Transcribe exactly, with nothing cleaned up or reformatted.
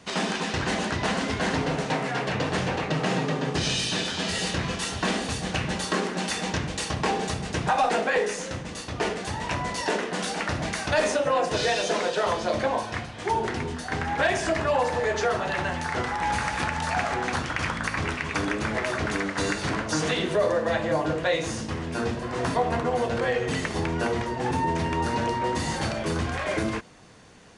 How about the bass? Make some noise for Dennis on the drums. Oh, come on. Woo. Make some noise for your German in there. Steve Robert right here on the bass. From the North Bay.